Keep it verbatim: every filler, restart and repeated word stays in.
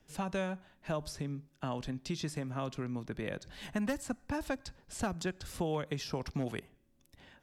Father helps him out and teaches him how to remove the beard. And that's a perfect subject for a short movie.